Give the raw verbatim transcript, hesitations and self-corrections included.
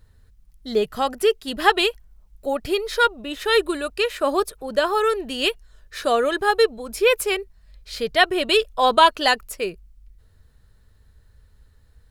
লেখক যে কীভাবে কঠিন সব বিষয়গুলোকে সহজ উদাহরণ দিয়ে সরলভাবে বুঝিয়েছেন সেটা ভেবেই অবাক লাগছে!